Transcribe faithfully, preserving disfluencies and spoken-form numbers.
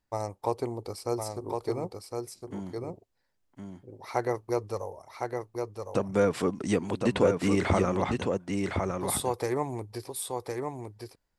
مع قاتل مع متسلسل قاتل وكده. متسلسل مم. وكده. مم. وحاجة بجد روعة، حاجة بجد روعة. طب ف... يا مدته طب قد ف... ايه الحلقة يعني الواحدة؟ مدته قد ايه الحلقة بص هو الواحدة؟ تقريبا مدته بص هو تقريبا مدته